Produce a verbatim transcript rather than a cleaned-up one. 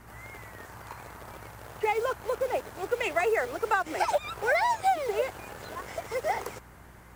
Jay, look, look at me. Look at me right here. Look above me. What is it? See it?